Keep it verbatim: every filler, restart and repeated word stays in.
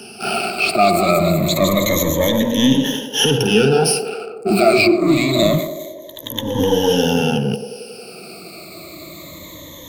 Estava, estava na casa de banho e repreenda-se, o gajo urina.